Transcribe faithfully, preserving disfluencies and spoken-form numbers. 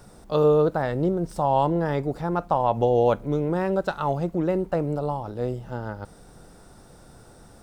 เออแต่นี่มันซ้อมไงกูแค่มาต่อโบทมึงแม่งก็จะเอาให้กูเล่นเต็มตลอดเลยฮะ